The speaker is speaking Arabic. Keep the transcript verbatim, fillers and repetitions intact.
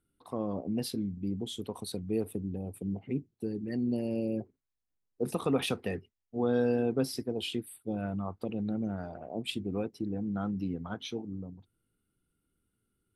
طاقة- الناس اللي بيبصوا طاقة سلبية في ال- في المحيط، لأن الطاقة الوحشة بتاعتي. وبس كده يا شريف، أنا هضطر إن أنا أمشي دلوقتي لأن عندي ميعاد شغل.